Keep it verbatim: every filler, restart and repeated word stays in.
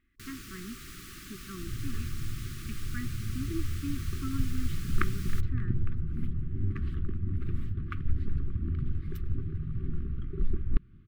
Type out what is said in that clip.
Catherine, his own horse, expressed even a faint fond wish that they would return.